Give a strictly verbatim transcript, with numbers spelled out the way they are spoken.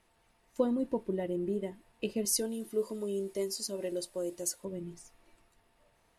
Fue muy popular en vida, ejerció un influjo muy intenso sobre los poetas jóvenes.